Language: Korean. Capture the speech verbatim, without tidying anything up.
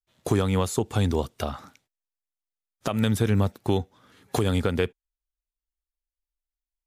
고양이와 소파에 누웠다. 땀냄새를 맡고 고양이가 내